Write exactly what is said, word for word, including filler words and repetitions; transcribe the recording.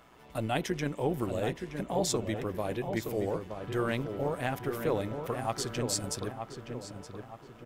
A nitrogen overlay nitrogen can also overlay be provided also before, be provided during, or after filling for oxygen-sensitive.